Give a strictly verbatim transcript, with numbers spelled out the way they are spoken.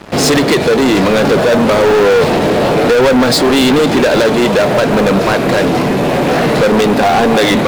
Sedikit tadi mengatakan bahawa Dewan Mahsuri ini tidak lagi dapat menempatkan permintaan daripada